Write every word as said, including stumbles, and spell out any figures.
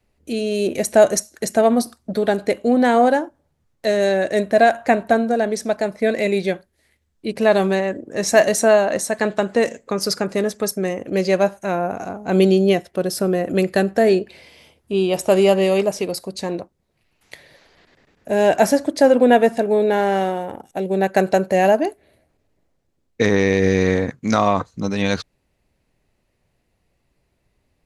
y esta- est- estábamos durante una hora eh, entera cantando la misma canción, él y yo. Y claro, me- esa, esa, esa cantante con sus canciones pues me, me lleva a, a mi niñez, por eso me, me encanta y, y hasta día de hoy la sigo escuchando. Eh, ¿has escuchado alguna vez alguna, alguna cantante árabe? Eh, no, no he tenido la